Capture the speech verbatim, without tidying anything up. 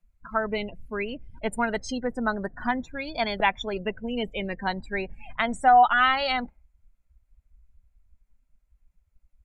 carbon free. It's one of the cheapest among the country and is actually the cleanest in the country. And so I am